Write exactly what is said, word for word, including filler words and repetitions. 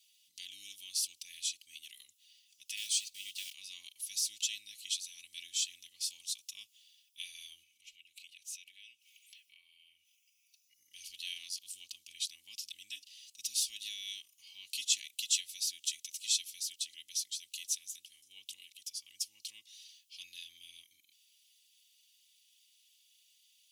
belül van szó teljesítményről. A teljesítmény ugye az a feszültségnek és az áramerősségnek a szorzata, most mondjuk így egyszerűen, mert ugye az, az volt amper is nem watt, de mindegy. Tehát az, hogy ha kicsi, kicsi a feszültség, tehát kisebb feszültségről beszélünk, nem kétszáznegyven voltról, vagy kétszázharminc voltról, hanem